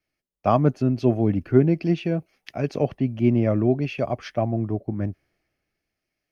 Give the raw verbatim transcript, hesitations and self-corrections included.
Damit sind sowohl die königliche als auch die genealogische Abstammung dokumentiert.